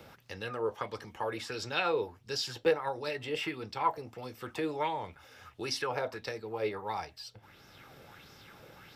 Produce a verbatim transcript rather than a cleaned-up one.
And then the Republican Party says, no, this has been our wedge issue and talking point for too long. We still have to take away your rights.